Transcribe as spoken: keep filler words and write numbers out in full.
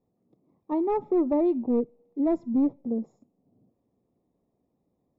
I now feel very good, less breathless.